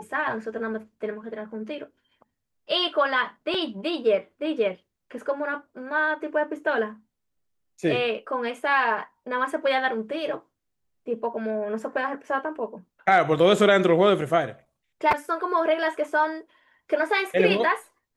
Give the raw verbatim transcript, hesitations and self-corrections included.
nosotros nada más tenemos que tirarle un tiro. Y con la Digger, Digger, que es como una, una tipo de pistola, sí. eh, con esa nada más se podía dar un tiro, tipo como no se puede hacer pesado tampoco. Claro, por todo eso era dentro del juego de Free Fire. Claro, son como reglas que son que no están escritas,